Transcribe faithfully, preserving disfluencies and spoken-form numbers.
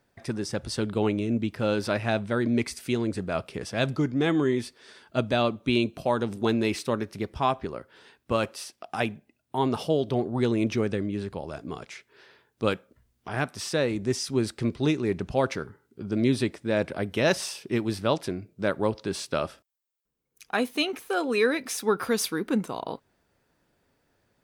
to this episode going in because I have very mixed feelings about Kiss. I have good memories about being part of when they started to get popular, but I, on the whole, don't really enjoy their music all that much. But I have to say, this was completely a departure. The music that, I guess, it was Velton that wrote this stuff. I think the lyrics were Chris Rubenthal.